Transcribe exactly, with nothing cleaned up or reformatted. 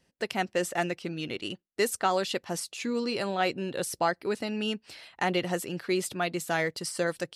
the campus and the community. This scholarship has truly enlightened a spark within me, and it has increased my desire to serve the